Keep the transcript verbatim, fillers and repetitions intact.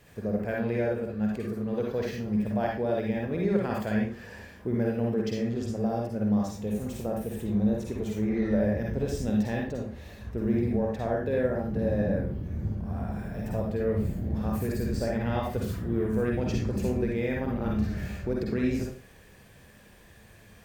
They got a penalty out of it, and that gives them another cushion, and we come back well again. We knew at half time we made a number of changes, and the lads made a massive difference for that fifteen minutes. It was real uh, impetus and intent, and they really worked hard there. And uh, I thought there halfway through the second half that we were very much in control of the game, and, and with the breeze